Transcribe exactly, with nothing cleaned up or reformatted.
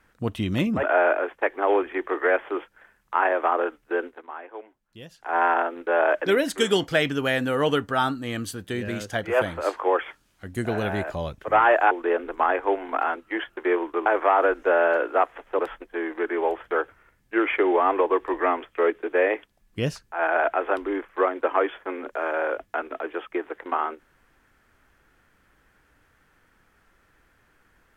What do you mean? Uh, as technology progresses, I have added into my home. Yes. And uh, there is Google Play, by the way, and there are other brand names that do yeah. these type yes, of things. Yes, of course. Or Google, whatever you call it. Uh, but I added into my home and used to be able to. I've added uh, that to listen to Radio Ulster, your show, and other programmes throughout the day. Yes. Uh, as I move around the house, and uh, and I just gave the command.